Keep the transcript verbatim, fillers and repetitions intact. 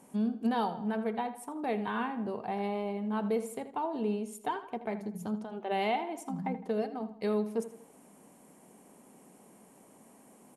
Hum, não, na verdade, São Bernardo é no A B C Paulista, que é perto de Santo André e São Caetano. Eu fiz